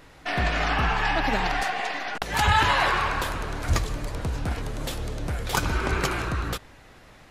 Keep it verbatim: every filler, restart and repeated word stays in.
Look at that.